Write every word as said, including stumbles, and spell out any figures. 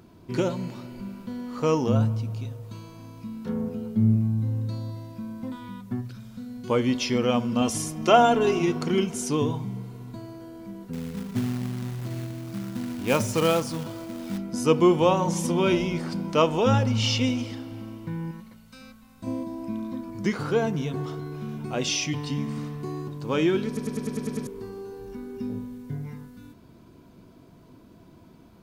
Кам халатики. По вечерам на старое крыльцо я сразу забывал своих товарищей, дыханием ощутив твое лицо.